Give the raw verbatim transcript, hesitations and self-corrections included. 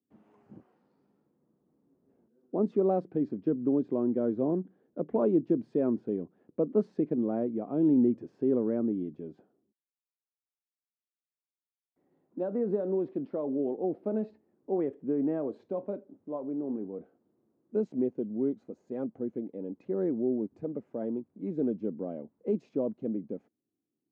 Once your last piece of jib noise line goes on, apply your jib sound seal, but this second layer you only need to seal around the edges. Now there's our noise control wall all finished. All we have to do now is stop it like we normally would. This method works for soundproofing an interior wall with timber framing using a jib rail. Each job can be different.